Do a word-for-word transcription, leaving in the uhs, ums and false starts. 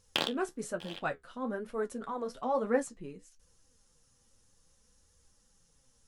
It must be something quite common, for it's in almost all the recipes.